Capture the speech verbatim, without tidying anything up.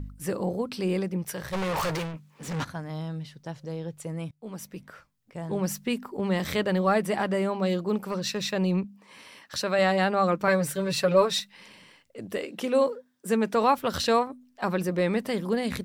זה הורות לילד עם צרכים מיוחדים. זה מחנה משותף די רציני. הוא מספיק. כן. הוא מספיק, הוא מאחד, אני רואה את זה עד היום, הארגון כבר שש שנים, עכשיו היה ינואר אלפיים עשרים ושלוש, כאילו, זה מטורף לחשוב, אבל זה באמת הארגון היחיד